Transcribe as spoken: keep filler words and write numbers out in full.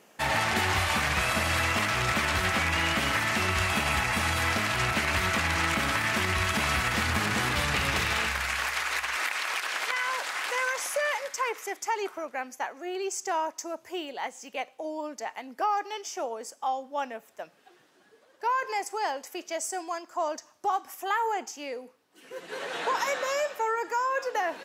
Of teleprograms that really start to appeal as you get older, and gardening shows are one of them. Gardener's World features someone called Bob Flowerdew. What a name for a gardener!